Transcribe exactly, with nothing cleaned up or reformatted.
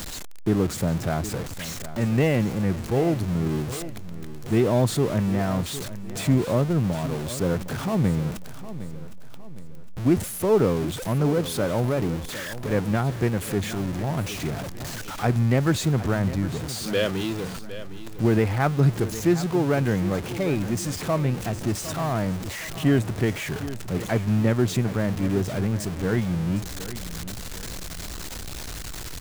It looks fantastic. And then, in a bold move, they also announced two other models that are coming with photos on the website already that have not been officially launched yet. I've never seen a brand do this. Yeah, me either. Where they have like the physical rendering, like, hey, this is coming at this time, here's the picture. Like, I've never seen a brand do this. I think it's a very unique